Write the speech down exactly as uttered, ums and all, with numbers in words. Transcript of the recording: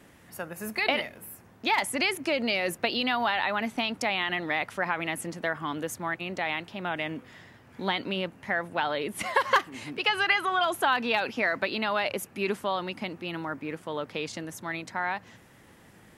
So this is good it, news. Yes, it is good news. But you know what? I want to thank Diane and Rick for having us into their home this morning. Diane came out and lent me a pair of wellies because it is a little soggy out here. But you know what? It's beautiful, and we couldn't be in a more beautiful location this morning, Tara.